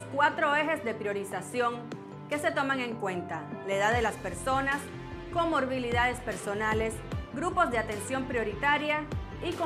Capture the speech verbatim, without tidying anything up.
Cuatro ejes de priorización que se toman en cuenta: la edad de las personas, comorbilidades personales, grupos de atención prioritaria y